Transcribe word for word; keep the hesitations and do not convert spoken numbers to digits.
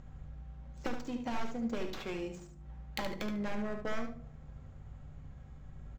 fifty thousand date trees, and innumerable